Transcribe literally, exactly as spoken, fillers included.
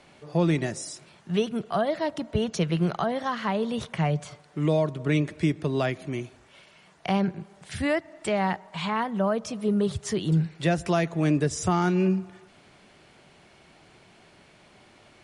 holiness. Wegen eurer Gebete, wegen eurer Heiligkeit. Lord, bring people like me. Ähm, führt der Herr Leute wie mich zu ihm. Just like when the sun